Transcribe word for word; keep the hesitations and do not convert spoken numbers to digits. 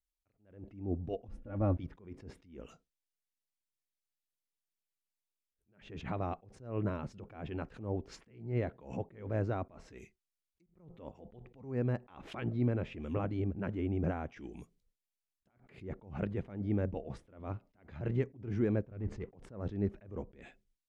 Partnerem týmu Bo Ostrava Vítkovice Steel. Naše žhavá ocel nás dokáže nadchnout stejně jako hokejové zápasy. I proto ho podporujeme a fandíme našim mladým nadějným hráčům. Tak jako hrdě fandíme Bo Ostrava, tak hrdě udržujeme tradici ocelařiny v Evropě.